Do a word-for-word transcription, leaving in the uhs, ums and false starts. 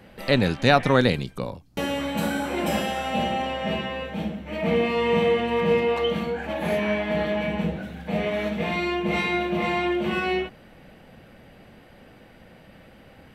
en el Teatro Helénico.